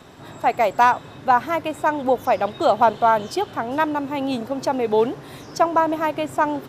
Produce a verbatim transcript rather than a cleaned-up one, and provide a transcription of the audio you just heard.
phải cải tạo và hai cây xăng buộc phải đóng cửa hoàn toàn trước tháng năm năm hai nghìn không trăm mười bốn. Trong ba mươi hai cây xăng